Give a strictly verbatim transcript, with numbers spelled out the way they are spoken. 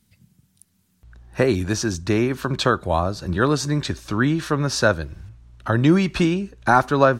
Hey, this is Dave from Turquoise, and you're listening to Three from the Seven. Our new E P, Afterlife